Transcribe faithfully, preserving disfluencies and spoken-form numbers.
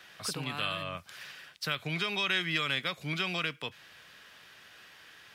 맞습니다. 그동안. 자, 공정거래위원회가 공정거래법